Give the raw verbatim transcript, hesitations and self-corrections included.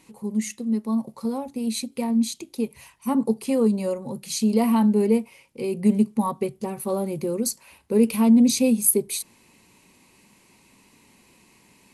konuştum ve bana o kadar değişik gelmişti ki hem okey oynuyorum o kişiyle hem böyle e, günlük muhabbetler falan ediyoruz. Böyle kendimi şey hissetmiştim.